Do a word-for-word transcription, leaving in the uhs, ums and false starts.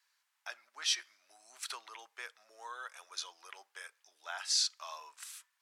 I wish it moved a little bit more and was a little bit less of